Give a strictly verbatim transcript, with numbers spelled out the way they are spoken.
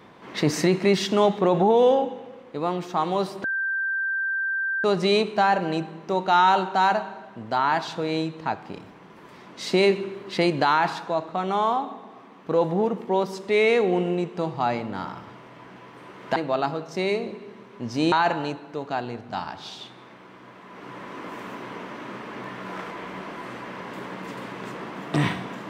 श्री श्रीकृष्ण प्रभु एवं समस्त जीव तार नित्यकाल तार दास हয়েই থাকে। সে সেই দাস কখনো প্রভুর পৃষ্ঠে উন্নীত হয় না। তাই বলা হচ্ছে যে আর নিত্যকালের দাস।